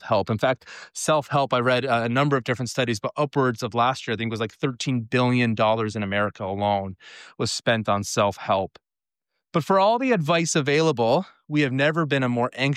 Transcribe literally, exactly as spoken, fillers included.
self-help. In fact, self-help, I read a number of different studies, but upwards of last year, I think it was like thirteen billion dollars in America alone was spent on self-help. But for all the advice available, we have never been a more anxious